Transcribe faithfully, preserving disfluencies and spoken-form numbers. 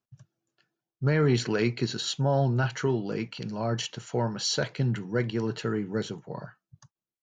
Mary's Lake is a small natural lake enlarged to form a second regulatory reservoir.